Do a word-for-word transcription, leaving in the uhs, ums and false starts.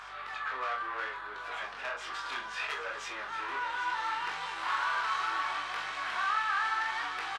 to collaborate with the fantastic students here at I C M T.